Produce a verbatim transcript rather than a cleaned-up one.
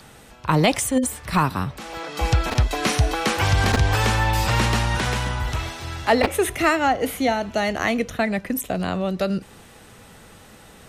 Alexis Cara. Alexis Cara ist ja dein eingetragener Künstlername und dann